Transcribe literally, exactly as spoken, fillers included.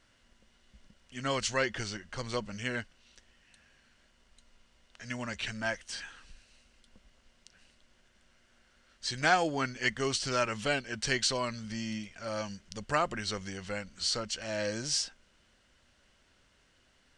You know it's right because it comes up in here. And you want to connect. See, now when it goes to that event, it takes on the um, the properties of the event, such as